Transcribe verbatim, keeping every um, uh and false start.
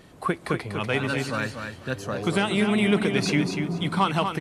quick cooking, are they? That's right. That's right. Because when you look at this, you you can't help